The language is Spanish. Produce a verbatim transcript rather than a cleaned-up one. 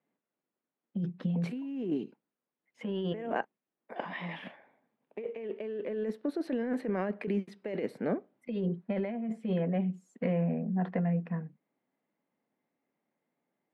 ¿Y quién? Sí. Sí. Pero, a, a ver, el, el, el esposo de Selena se llamaba Chris Pérez, ¿no? Sí, él es, sí, él es eh, norteamericano.